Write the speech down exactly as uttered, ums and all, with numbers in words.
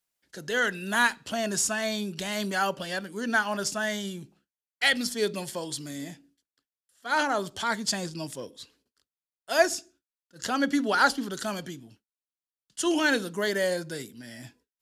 Because they're not playing the same game y'all playing. We're not on the same atmosphere as them folks, man. five hundred dollars pocket change to them folks. Us, the coming people, I ask people to coming people. two hundred is a great ass date, man.